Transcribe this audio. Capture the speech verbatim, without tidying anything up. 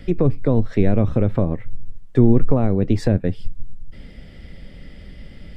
I bwll golchi ar ochr y ffordd, dŵr glaw wedi sefyll.